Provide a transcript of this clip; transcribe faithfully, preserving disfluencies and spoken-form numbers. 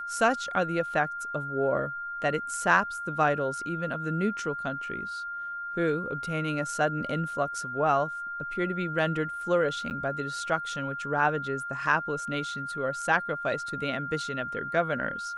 Such are the effects of war, that it saps the vitals even of the neutral countries, who, obtaining a sudden influx of wealth, appear to be rendered flourishing by the destruction which ravages the hapless nations who are sacrificed to the ambition of their governors.